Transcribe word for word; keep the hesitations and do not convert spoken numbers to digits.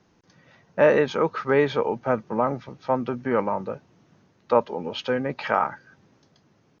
Er is ook gewezen op het belang van de buurlanden; dat ondersteun ik graag.